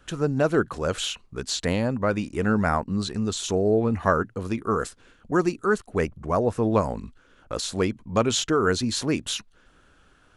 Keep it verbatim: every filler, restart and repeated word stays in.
to the nether cliffs that stand by the inner mountains in the soul and heart of the earth, where the earthquake dwelleth alone, asleep but astir as he sleeps.